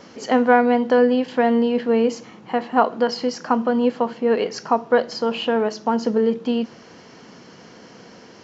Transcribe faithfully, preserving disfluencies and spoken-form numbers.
Its environmentally friendly ways have helped the Swiss company fulfill its corporate social responsibility.